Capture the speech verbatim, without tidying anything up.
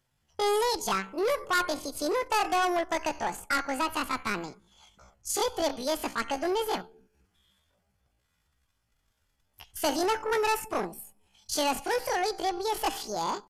Legea nu poate fi ținută de omul păcătos, acuzația Satanei. Ce trebuie să facă Dumnezeu? Să vină cu un răspuns. Și răspunsul lui trebuie să fie